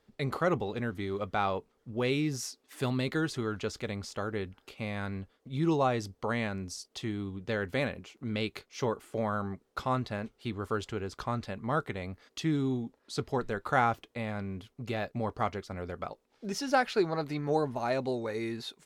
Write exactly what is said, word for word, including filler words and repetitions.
incredible interview about ways filmmakers who are just getting started can utilize brands to their advantage, make short form content. He refers to it as content marketing to support their craft and get more projects under their belt. This is actually one of the more viable ways